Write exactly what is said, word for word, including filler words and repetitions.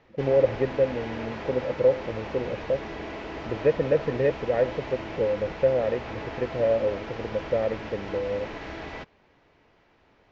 يكون واضح جدا من كل الأطراف ومن كل الأشخاص، بالذات الناس اللي هي بتبقى عايزة تفرض نفسها عليك بفكرتها أو تفرض نفسها عليك بال...